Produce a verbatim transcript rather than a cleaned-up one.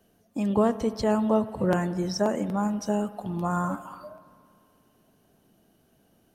ingwate cyangwa kurangiza imanza ku mpamvu